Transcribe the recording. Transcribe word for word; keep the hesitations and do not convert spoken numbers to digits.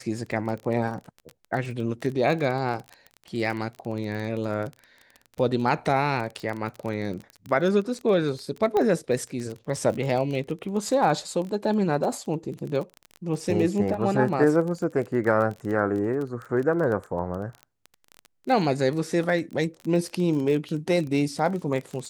pesquisa que a maconha ajuda no T D A H, que a maconha ela pode matar, que a maconha. Várias outras coisas. Você pode fazer as pesquisas para saber realmente o que você acha sobre determinado assunto, entendeu? Você Sim, mesmo sim, tá a com mão na massa. certeza você tem que garantir ali usufruir da melhor forma, né? Não, mas aí você vai, vai meio que, meio que entender, sabe como é que funciona.